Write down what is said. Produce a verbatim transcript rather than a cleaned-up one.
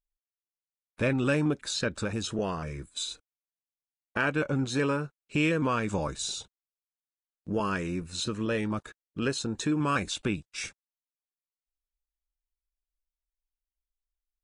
Then Lamech said to his wives, Ada and Zillah, hear my voice. Wives of Lamech, listen to my speech.